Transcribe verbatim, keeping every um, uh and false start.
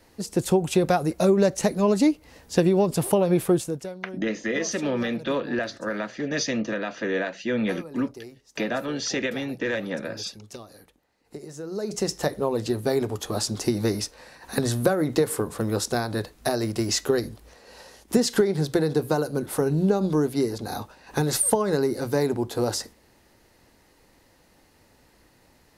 to talk to you about the O L E D technology. So if you want to follow me through to the demo room. Desde ese momento, las relaciones entre la federación y el club quedaron seriamente dañadas. It is the latest technology available to us in T Vs and is very different from your standard L E D screen. This screen has been in development for a number of years now and is finally available to us